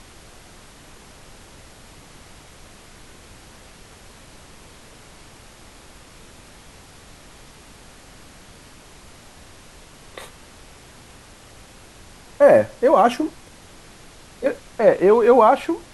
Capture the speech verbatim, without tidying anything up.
É, eu acho. eu- É, eu, eu acho